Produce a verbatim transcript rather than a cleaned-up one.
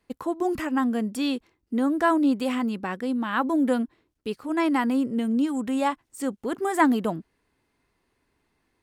बेखौ बुंथारनांगोन दि नों गावनि देहानि बागै मा बुंदों, बेखौ नायनानै नोंनि उदैया जोबोद मोजाङै दं।